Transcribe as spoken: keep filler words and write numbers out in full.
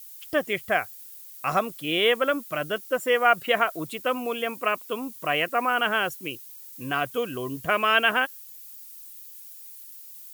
तिष्ठ तिष्ठ, अहं केवलं प्रदत्तसेवाभ्यः उचितं मूल्यं प्राप्तुं प्रयतमानः अस्मि, न तु लुण्ठमानः।